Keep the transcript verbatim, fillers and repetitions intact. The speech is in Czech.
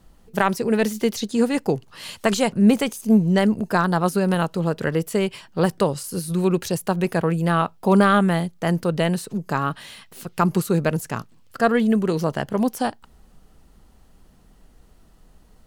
v rámci univerzity třetího věku. Takže my teď s tím dnem U K navazujeme na tuhle tradici. Letos z důvodu přestavby Karolína konáme tento den s U K v kampusu Hybernská. V Karolínu budou zlaté promoce